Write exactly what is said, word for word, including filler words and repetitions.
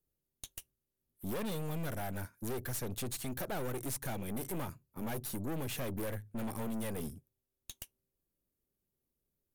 Yanayin wannan rana zai kasance cikin kadawar iska mai ni'ima a maki goma sha biyar na ma'aunin yanayi.